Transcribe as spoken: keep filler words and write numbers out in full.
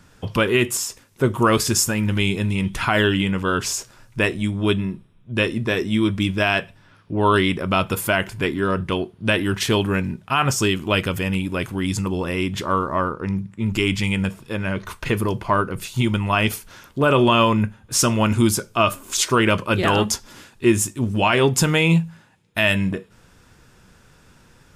But it's the grossest thing to me in the entire universe that you wouldn't that that you would be that worried about the fact that your adult that your children, honestly, like of any like reasonable age, are are engaging in a, in a pivotal part of human life, let alone someone who's a straight up adult, yeah. is wild to me. And